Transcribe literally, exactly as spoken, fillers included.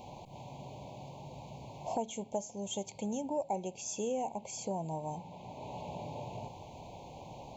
хочу послушать книгу алексея аксенова